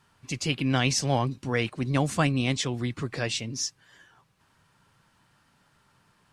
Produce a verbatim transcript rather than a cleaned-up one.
to take a nice long break with no financial repercussions.